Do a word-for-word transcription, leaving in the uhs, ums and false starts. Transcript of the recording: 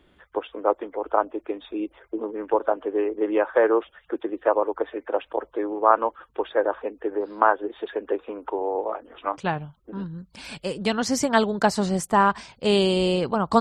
pues un dato importante que en sí, un número importante de, de viajeros que utilizaba lo que es el transporte urbano, pues era gente de más de sesenta y cinco años, ¿no? Claro. Uh-huh. eh, yo no sé si en algún caso se está, eh, bueno,